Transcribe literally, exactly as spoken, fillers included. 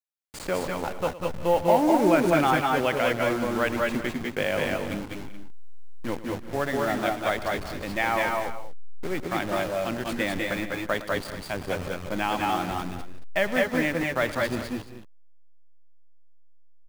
So, uh, the, the, the only lesson I feel like I learned writing Too Big to Fail, you know, reporting around that price, and now really trying to understand financial price as a phenomenon. Every financial crisis